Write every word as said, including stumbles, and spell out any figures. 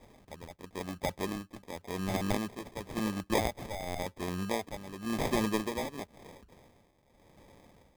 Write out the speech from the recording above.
ad una specialità politica che una manifestazione di piazza attenda con le dimissioni del governo.